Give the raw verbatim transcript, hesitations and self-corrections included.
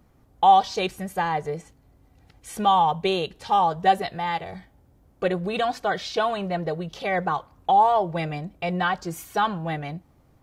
all shapes and sizes, small, big, tall, doesn't matter. But if we don't start showing them that we care about all women and not just some women,